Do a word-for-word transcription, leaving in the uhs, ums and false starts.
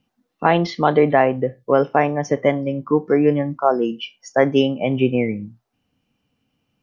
Fine's mother died while Fine was attending Cooper Union College studying engineering.